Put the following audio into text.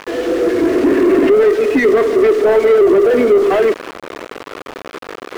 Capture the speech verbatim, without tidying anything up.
जो इसी वक्त में कौमी और वतनी मुखालिफ